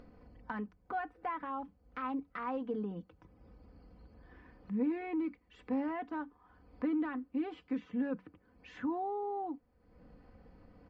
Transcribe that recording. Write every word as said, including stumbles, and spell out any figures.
und kurz darauf ein Ei gelegt. Wenig später bin dann ich geschlüpft. Schuh!